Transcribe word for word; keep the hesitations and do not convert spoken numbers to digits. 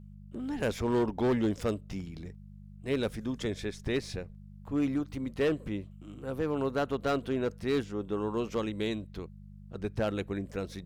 Non era solo orgoglio infantile, né la fiducia in se stessa, cui gli ultimi tempi avevano dato tanto inatteso e doloroso alimento a dettarle quell'intransigenza.